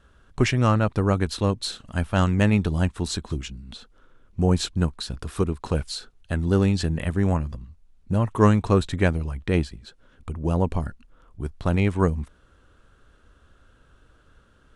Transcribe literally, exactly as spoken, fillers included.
Pushing on up the rugged slopes, I found many delightful seclusions, moist nooks at the foot of cliffs, and lilies in every one of them, not growing close together like daisies, but well apart, with plenty of room